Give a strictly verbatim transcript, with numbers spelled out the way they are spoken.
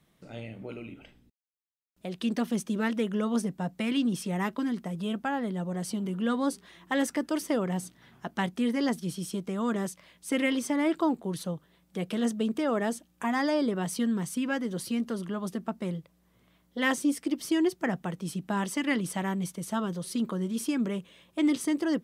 en vuelo libre. El quinto Festival de Globos de Papel iniciará con el taller para la elaboración de globos a las catorce horas. A partir de las diecisiete horas se realizará el concurso, ya que a las veinte horas hará la elevación masiva de doscientos globos de papel. Las inscripciones para participar se realizarán este sábado cinco de diciembre en el Centro de